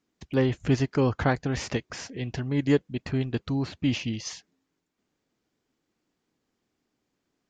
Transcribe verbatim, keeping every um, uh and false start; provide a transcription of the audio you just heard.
Display physical characteristics intermediate between the two species.